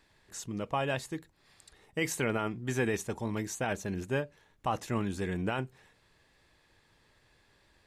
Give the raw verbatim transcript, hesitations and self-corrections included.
kısmında paylaştık. Ekstradan bize destek olmak isterseniz de Patreon üzerinden